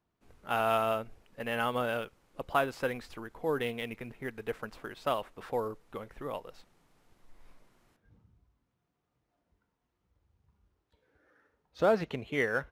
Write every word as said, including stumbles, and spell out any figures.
Uh, and then I'm going to apply the settings to recording, and you can hear the difference for yourself before going through all this. So as you can hear,